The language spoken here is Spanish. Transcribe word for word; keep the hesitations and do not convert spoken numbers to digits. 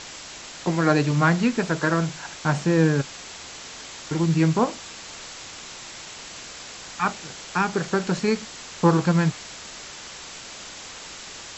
como la de Jumanji que sacaron hace algún tiempo. Ah, ah, perfecto, sí, por lo que me